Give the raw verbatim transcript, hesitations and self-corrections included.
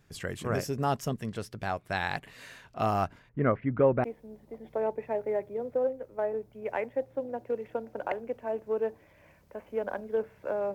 administration. Right. This is not something just about that. Uh, you know, if you go back... diesen Steuerbescheid reagieren sollen, weil die Einschätzung natürlich schon von allen geteilt wurde, dass hier ein Angriff äh,